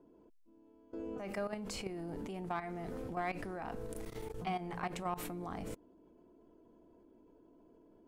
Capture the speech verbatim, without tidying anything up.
I go into the environment where I grew up and I draw from life.